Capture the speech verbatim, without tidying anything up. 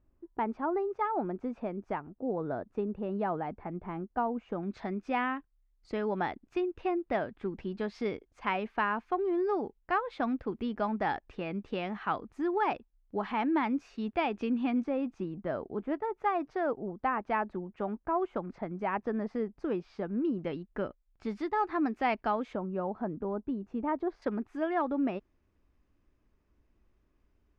板桥林家我们之前讲过了，今天要来谈谈高雄陈家，所以我们今天的主题就是财阀风云录高雄土地公的甜甜好滋味。我还蛮期待今天这一集的，我觉得在这五大家族中，高雄陈家真的是最神秘的一个，只知道他们在高雄有很多地，其他就什么资料都没。